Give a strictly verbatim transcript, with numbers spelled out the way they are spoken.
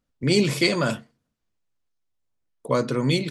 Mil gemas. Cuatro mil